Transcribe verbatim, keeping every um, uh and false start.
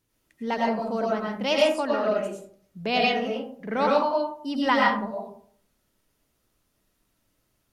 La conforman tres colores, verde, rojo y blanco.